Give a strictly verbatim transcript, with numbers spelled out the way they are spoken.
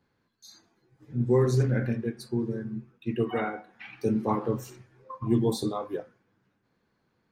Vorzin attended school in Titograd, then part of Yugoslavia.